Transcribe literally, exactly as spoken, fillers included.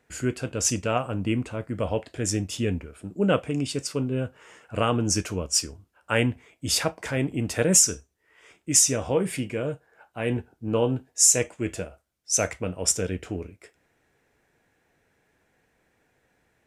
geführt hat, dass sie da an dem Tag überhaupt präsentieren dürfen, unabhängig jetzt von der Rahmensituation. Ein Ich habe kein Interesse ist ja häufiger ein Non sequitur, sagt man aus der Rhetorik.